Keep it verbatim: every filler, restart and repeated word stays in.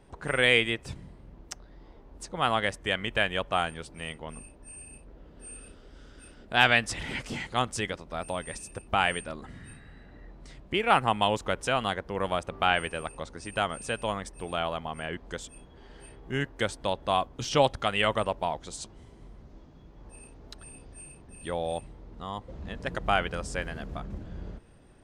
Upgradeit. Itse kun mä en oikeesti tiedä miten jotain just niin kuin Avengeriakin kantsii katsotaan, että oikeesti sitten päivitellä. Piranhan mä uskon, että se on aika turvallista päivitellä, koska sitä me, se todennäköisesti tulee olemaan meidän ykkös, ykkös tota, shotgun joka tapauksessa. Joo, no, en ehkä päivitellä sen enempää.